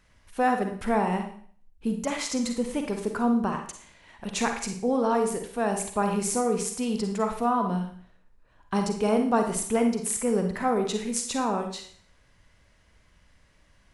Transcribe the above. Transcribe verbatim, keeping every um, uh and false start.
Fervent prayer, he dashed into the thick of the combat, attracting all eyes at first by his sorry steed and rough armour, and again by the splendid skill and courage of his charge.